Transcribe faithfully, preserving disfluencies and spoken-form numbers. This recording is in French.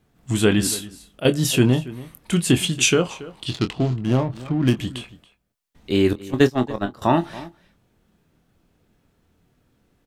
vous allez additionner toutes ces features qui se trouvent bien sous l'Epic. Et on descend encore d'un cran.